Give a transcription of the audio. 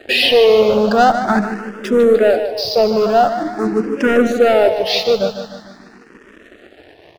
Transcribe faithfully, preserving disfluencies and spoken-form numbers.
Shenga atura Samira ubutazadushira